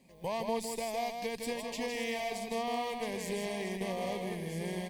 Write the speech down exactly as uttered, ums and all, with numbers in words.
ما مستحق تکی از نان زینبی